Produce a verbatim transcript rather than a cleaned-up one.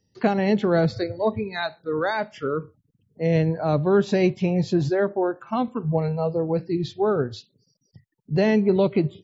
It's kind of interesting looking at the rapture. In uh, verse eighteen, it says, therefore comfort one another with these words. Then you look at